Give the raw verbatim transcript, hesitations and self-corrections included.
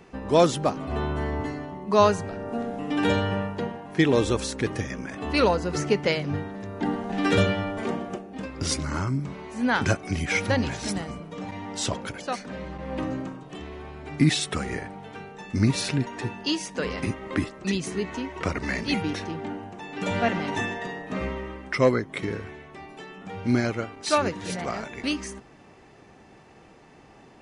Gozba. Gozba. Filozofske teme. Filozofske teme. Znam, Znam da ništa, da ništa ne znam. Ne znam. Sokrat. Sokrat. Isto je misliti, Isto je i biti. Misliti Parmenid. I biti. Parmenid. Čovjek je mera Čovjek svih stvari. Mera,